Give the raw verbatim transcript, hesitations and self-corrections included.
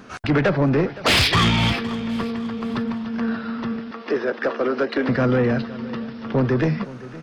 कि बेटा फोन दे। तेरे हाथ का फलूदा क्यों निकाल रहा है यार, फोन दे दे।